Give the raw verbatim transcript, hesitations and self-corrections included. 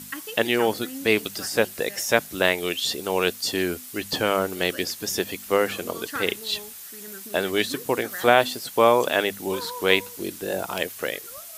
And you also be able to set the accept language in order to return maybe a specific version of the page. And we're supporting Flash as well, and it works great with the iframe.